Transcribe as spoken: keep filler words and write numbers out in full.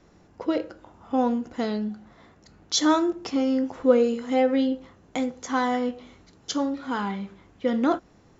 Kwek Hong Png, Chan Keng Howe Harry and Tay Chong Hai. You are not